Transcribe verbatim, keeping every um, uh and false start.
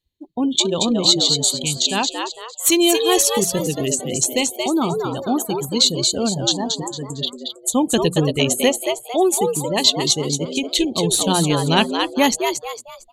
on üç ile on beş yaş arası gençler, Senior High School kategorisinde ise on altı ile on sekiz yaş arası öğrenciler katılabilir. Son kategoride ise on sekiz yaş ve üzerindeki tüm Avustralyalılar yaş